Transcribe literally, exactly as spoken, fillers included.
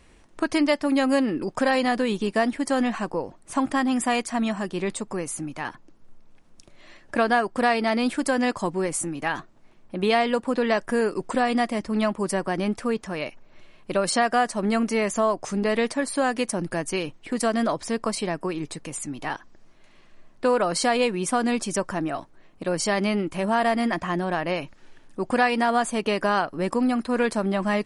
푸틴 대통령은 우크라이나도 이 기간 휴전을 하고 성탄 행사에 참여하기를 촉구했습니다. 그러나 우크라이나는 휴전을 거부했습니다. 미하일로 포돌라크 우크라이나 대통령 보좌관은 트위터에 러시아가 점령지에서 군대를 철수하기 전까지 휴전은 없을 것이라고 일축했습니다. 또 러시아의 위선을 지적하며 러시아는 대화라는 단어 아래 우크라이나와 세계가 외국 영토를 점령할